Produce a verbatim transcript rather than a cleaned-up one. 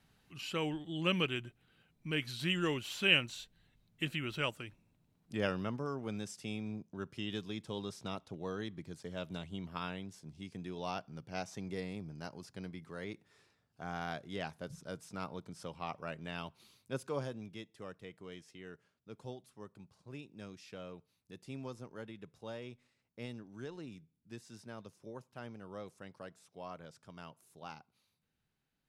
so limited makes zero sense if he was healthy. Yeah, remember when this team repeatedly told us not to worry because they have Nyheim Hines and he can do a lot in the passing game and that was going to be great? Uh, yeah, that's that's not looking so hot right now. Let's go ahead and get to our takeaways here. The Colts were a complete no-show. The team wasn't ready to play. And really, this is now the fourth time in a row Frank Reich's squad has come out flat.